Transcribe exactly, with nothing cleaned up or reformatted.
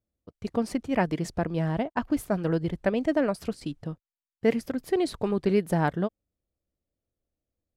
ti consentirà di risparmiare acquistandolo direttamente dal nostro sito. Per istruzioni su come utilizzarlo